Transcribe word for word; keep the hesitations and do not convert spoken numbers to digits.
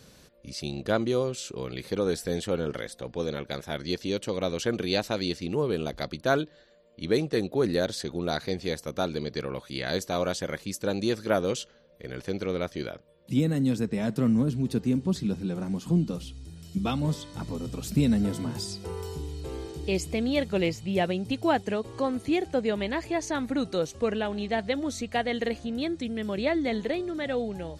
y sin cambios o en ligero descenso en el resto. Pueden alcanzar dieciocho grados en Riaza, diecinueve en la capital y veinte en Cuéllar, según la Agencia Estatal de Meteorología. A esta hora se registran diez grados en el centro de la ciudad. cien años de teatro no es mucho tiempo si lo celebramos juntos. Vamos a por otros cien años más. Este miércoles, día veinticuatro, concierto de homenaje a San Frutos por la Unidad de Música del Regimiento Inmemorial del Rey número uno.